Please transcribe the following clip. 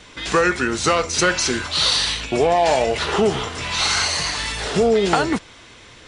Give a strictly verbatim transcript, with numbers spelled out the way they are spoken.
Baby, is that sexy? Wow. Whew. Whew. And